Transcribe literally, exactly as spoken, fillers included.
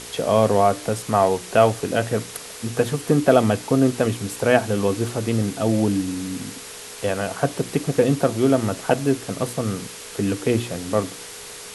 اتش ار وقعدت اسمع وبتاع، وفي الاخر انت شفت، انت لما تكون انت مش مستريح للوظيفة دي من اول، يعني حتى التكنيكال انترفيو لما تحدد كان اصلا في اللوكيشن برضه